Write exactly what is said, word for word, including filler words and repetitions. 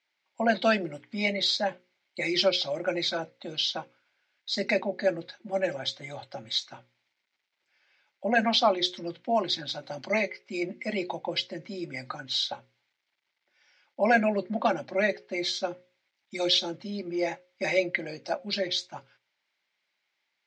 Olen toiminut pienissä ja isoissa organisaatioissa sekä kokenut monenlaista johtamista. Olen osallistunut puolisen sataan projektiin eri kokoisten tiimien kanssa. Olen ollut mukana projekteissa, joissa on tiimiä ja henkilöitä useista